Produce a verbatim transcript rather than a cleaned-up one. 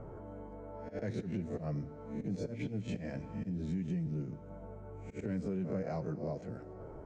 Excerpted from Conception of Chan in the Zhu Jing Lu, translated by Albert Walter.